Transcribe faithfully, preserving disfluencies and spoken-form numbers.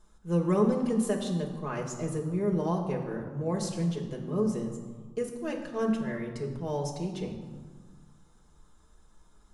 The Roman conception of Christ as a mere lawgiver, more stringent than Moses, is quite contrary to Paul's teaching.